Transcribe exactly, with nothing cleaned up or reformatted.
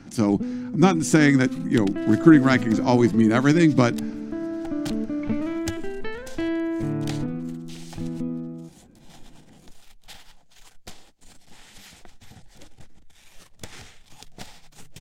So I'm not saying that, you know, recruiting rankings always mean everything, but